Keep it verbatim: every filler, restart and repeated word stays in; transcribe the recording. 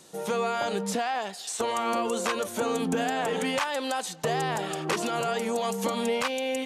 Feel I unattached. Somehow I was in a feeling bad. Baby, I am not your dad. It's not all you want from me.